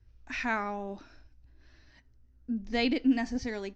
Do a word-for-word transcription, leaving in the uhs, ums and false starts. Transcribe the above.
how they didn't necessarily